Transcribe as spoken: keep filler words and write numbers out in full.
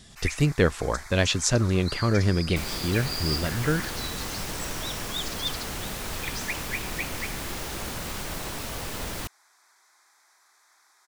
To think, therefore, that I should suddenly encounter him again here in Lettenberg?